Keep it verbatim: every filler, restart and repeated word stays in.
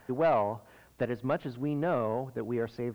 well that as much as we know that we are saved